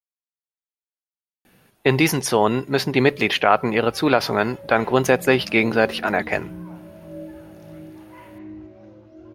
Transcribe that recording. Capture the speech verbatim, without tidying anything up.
In diesen Zonen müssen die Mitgliedstaaten ihre Zulassungen dann grundsätzlich gegenseitig anerkennen.